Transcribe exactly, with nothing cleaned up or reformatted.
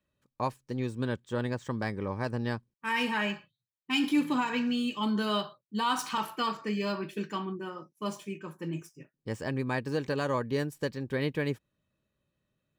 of the News Minute, joining us from Bangalore. Hi, Dhanya. Hi, hi. Thank you for having me on the last hafta of the year, which will come on the first week of the next year. Yes, and we might as well tell our audience that in twenty twenty